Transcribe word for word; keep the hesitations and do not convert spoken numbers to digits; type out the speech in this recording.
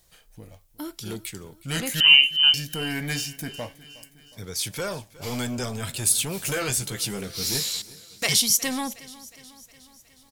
Voilà. Okay. Le culot. Le, le culot. N'hésitez, n'hésitez pas. Eh ben super. On a une dernière question, Claire, et c'est toi qui vas la poser. Bah justement,